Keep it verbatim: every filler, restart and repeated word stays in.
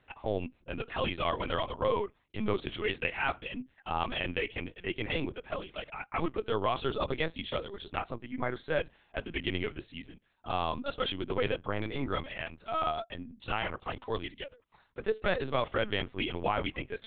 at home than the Pellies are when they're on the road. In those situations, they have been, um, and they can they can hang with the Pellies. Like I, I would put their rosters up against each other, which is not something you might have said at the beginning of the season, um, especially with the way that Brandon Ingram and uh, and Zion are playing poorly together. But this bet is about Fred VanVleet and why we think this